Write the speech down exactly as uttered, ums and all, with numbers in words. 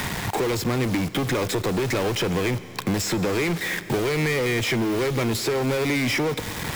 כל הזמן עם בעיתות לארצות הברית להראות שהדברים מסודרים. גורם שמעורה בנושא אומר לי, ישועות,